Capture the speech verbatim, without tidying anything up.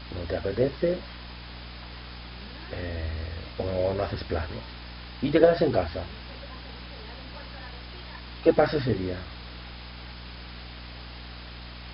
no te apetece eh, o no haces planes y te quedas en casa, ¿qué pasa ese día?